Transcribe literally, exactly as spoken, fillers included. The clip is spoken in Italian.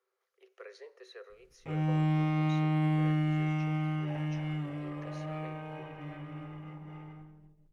Il presente servizio è volto a consentire